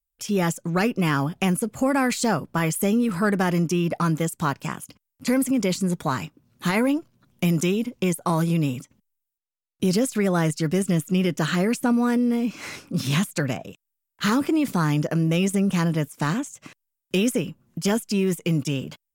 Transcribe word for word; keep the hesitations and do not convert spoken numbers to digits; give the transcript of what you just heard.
T S right now and support our show by saying you heard about Indeed on this podcast. Terms and conditions apply. Hiring? Indeed is all you need. You just realized your business needed to hire someone yesterday. How can you find amazing candidates fast? Easy. Just use Indeed.